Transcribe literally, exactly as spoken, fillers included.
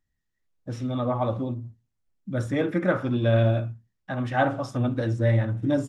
بحس ان انا اروح على طول. بس هي الفكره في ال- انا مش عارف اصلا ابدا ازاي. يعني في ناس